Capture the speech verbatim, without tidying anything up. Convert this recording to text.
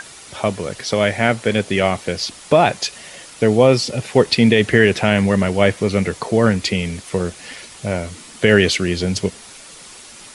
public. So I have been at the office, but there was a fourteen day period of time where my wife was under quarantine for uh, various reasons.